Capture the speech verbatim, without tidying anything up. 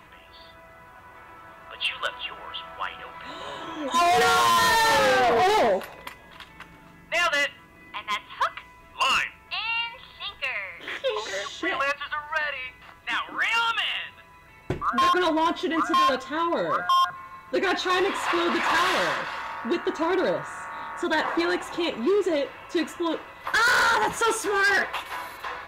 base. But you left yours wide open. Oh no! Oh! Nailed it! And that's hook, line, and sinker. Oh, real answers are ready. Now reel them in! They're gonna launch it into the tower. They're gonna try and explode the tower with the Tartarus, so that Felix can't use it to explode. Ah, that's so smart!